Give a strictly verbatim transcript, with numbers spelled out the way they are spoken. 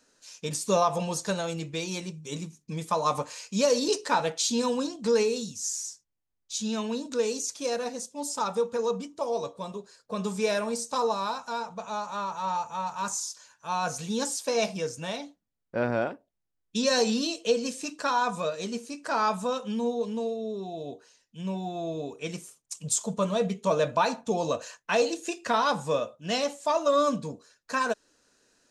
Ele estudava música na U N B e ele, ele me falava. E aí, cara, tinha um inglês. Tinha um inglês que era responsável pela bitola, quando, quando vieram instalar a- a- a- a- a- as, as linhas férreas, né? Aham. E aí ele ficava, ele ficava no, no, no, ele, desculpa, não é bitola, é baitola. Aí ele ficava, né, falando.